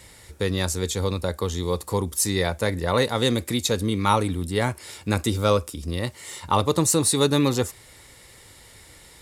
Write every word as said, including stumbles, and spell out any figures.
peniaz, väčšia hodnota ako život, korupcie a tak ďalej. A vieme kričať my, malí ľudia, na tých veľkých, nie? Ale potom som si uvedomil, že